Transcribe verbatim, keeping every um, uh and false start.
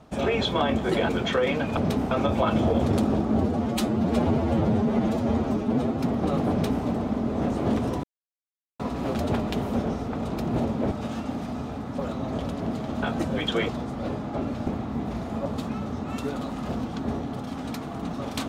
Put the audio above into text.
Please mind again the train and the platform. Between.